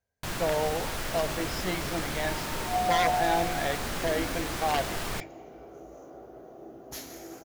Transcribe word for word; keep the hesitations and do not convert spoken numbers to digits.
goal of this season against Fulham at Craven Cottage.